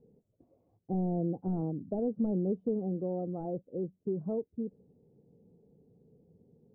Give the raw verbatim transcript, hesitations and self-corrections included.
And um, that is my mission and goal in life, is to help people